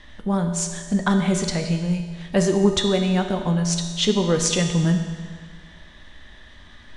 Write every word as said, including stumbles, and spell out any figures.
Once, and unhesitatingly, as it would to any other honest, chivalrous gentleman,